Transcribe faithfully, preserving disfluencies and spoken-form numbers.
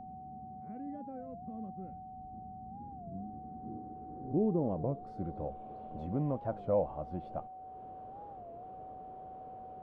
ありがとうよトーマス。ゴードンはバックすると自分の客車を外した。